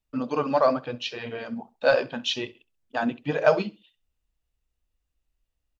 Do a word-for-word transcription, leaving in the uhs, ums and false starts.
إن دور المرأة ما كانش مهت ما كانش يعني كبير أوي.